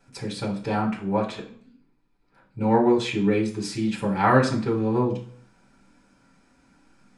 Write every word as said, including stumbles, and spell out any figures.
lets herself down to watch it. Nor will she raise the siege for hours until the little